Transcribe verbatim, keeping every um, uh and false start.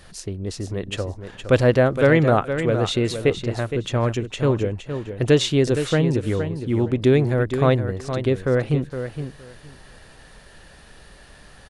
see Missus Mitchell, but I doubt very much whether she is fit to have the charge of children, and as she is a friend of yours, you will be doing her a kindness to give her a hint.